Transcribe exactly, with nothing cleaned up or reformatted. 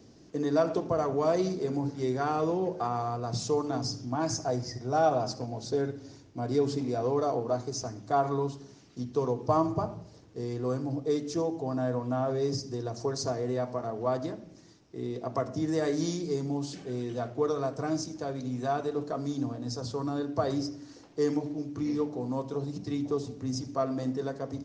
En el Alto Paraguay hemos llegado a las zonas más aisladas, como ser María Auxiliadora, Obraje San Carlos y Toropampa. Eh, lo hemos hecho con aeronaves de la Fuerza Aérea Paraguaya. Eh, a partir de ahí hemos, eh, de acuerdo a la transitabilidad de los caminos en esa zona del país, hemos cumplido con otros distritos y principalmente la capital.